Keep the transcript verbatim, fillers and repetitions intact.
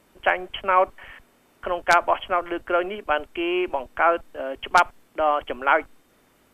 ចាញ់ឆ្នោតក្នុងការបោះឆ្នោតលើកក្រោយនេះបានគេបង្កើតច្បាប់ដ៏ចម្លែក